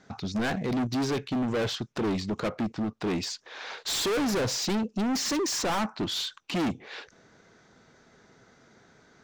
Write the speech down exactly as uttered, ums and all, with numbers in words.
né? Ele diz aqui no verso três do capítulo três: sois assim insensatos, que